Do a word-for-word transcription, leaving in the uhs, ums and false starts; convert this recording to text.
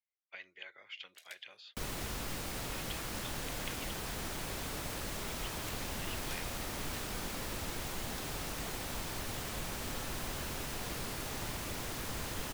Weinberger stand weiters.